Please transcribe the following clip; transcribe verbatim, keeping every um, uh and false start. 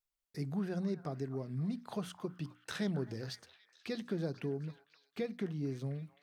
est gouverné par des lois microscopiques très modestes, quelques atomes, quelques liaisons